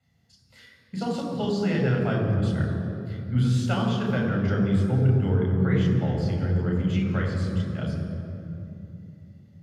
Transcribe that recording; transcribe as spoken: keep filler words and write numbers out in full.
He's also closely identified with Lusner. He was a staunch defender of Germany's open-door immigration policy during the refugee crisis in two thousand.